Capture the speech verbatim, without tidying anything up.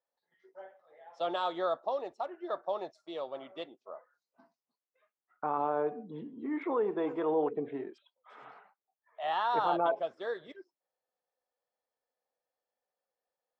So now your opponents, how did your opponents feel when you didn't throw? Uh, usually they get a little confused. Yeah, not, because they're used.